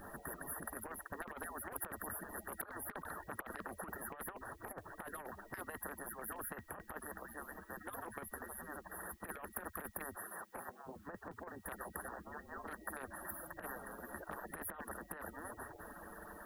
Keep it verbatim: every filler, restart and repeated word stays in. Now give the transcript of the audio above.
Métropolitano per la New York, eh, a décembre dernier,